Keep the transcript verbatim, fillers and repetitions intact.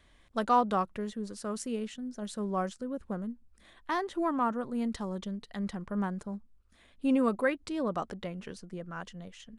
like all doctors whose associations are so largely with women, and who are moderately intelligent and temperamental. He knew a great deal about the dangers of the imagination,